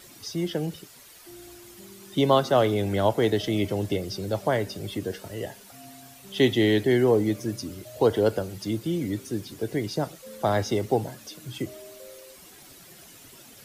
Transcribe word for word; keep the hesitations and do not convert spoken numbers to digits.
牺牲品。披毛效应描绘的是一种典型的坏情绪的传染，是指对弱于自己或者等级低于自己的对象发泄不满情绪。